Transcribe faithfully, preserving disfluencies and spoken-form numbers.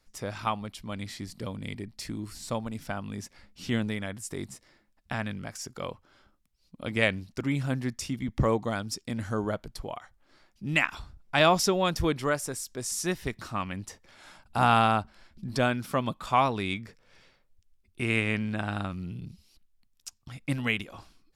to how much money she's donated to so many families here in the United States and in Mexico. Again, three hundred T V programs in her repertoire. Now, I also want to address a specific comment uh, done from a colleague in um, in radio.